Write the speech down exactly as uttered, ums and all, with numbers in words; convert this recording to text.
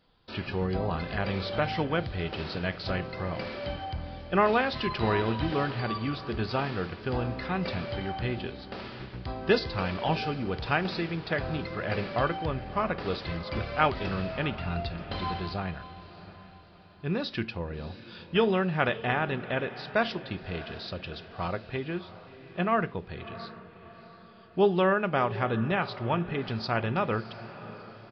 Tutorial on adding special web pages in Excite Pro. In our last tutorial, you learned how to use the designer to fill in content for your pages. This time, I'll show you a time-saving technique for adding article and product listings without entering any content into the designer. In this tutorial, you'll learn how to add and edit specialty pages such as product pages and article pages. We'll learn about how to nest one page inside another